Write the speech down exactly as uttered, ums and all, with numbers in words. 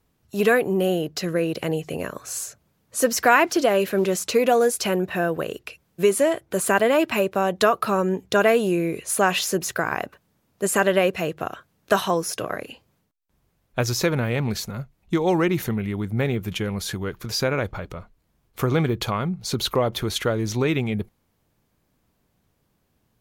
You don't need to read anything else. Subscribe today from just two dollars ten per week. Visit thesaturdaypaper.com.au slash subscribe. The Saturday Paper, the whole story. As a seven a m listener, you're already familiar with many of the journalists who work for the Saturday Paper. For a limited time, subscribe to Australia's leading independent